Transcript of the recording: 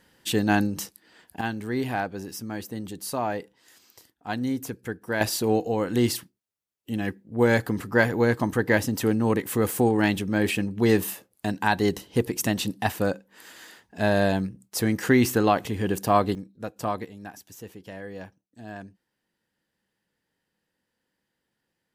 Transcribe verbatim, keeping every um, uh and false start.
and and rehab, as it's the most injured site, I need to progress or or at least, you know, work and progress work on progressing to a Nordic through a full range of motion with an added hip extension effort, um, to increase the likelihood of targeting that targeting that specific area. Um,